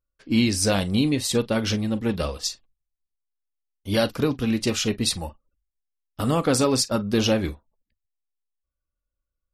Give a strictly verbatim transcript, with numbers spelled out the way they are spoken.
и за ними все так же не наблюдалось. Я открыл прилетевшее письмо. Оно оказалось от дежавю.